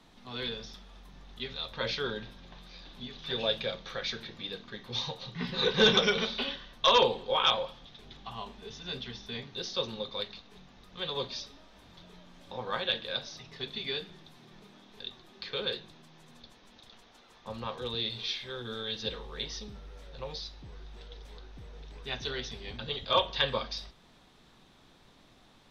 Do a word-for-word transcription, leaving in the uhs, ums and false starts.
Oh, there it is. You've uh, pressured. You feel like uh, Pressure could be the prequel. Oh, wow. Um, this is interesting. This doesn't look like... I mean, it looks alright, I guess. It could be good. It could. I'm not really sure. Is it a racing? It almost... Yeah, it's a racing game. I think... Oh, ten bucks.